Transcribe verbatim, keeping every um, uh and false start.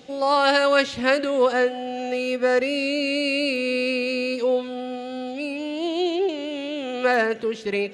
الله واشهدوا أني بريء مما تشركون